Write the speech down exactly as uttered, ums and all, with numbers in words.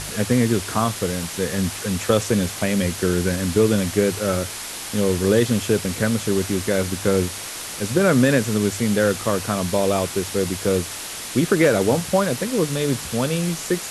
I think it's just confidence and, and trusting his playmakers and, and building a good, uh, you know, relationship and chemistry with these guys, because it's been a minute since we've seen Derek Carr kind of ball out this way, because we forget at one point, I think it was maybe twenty sixteen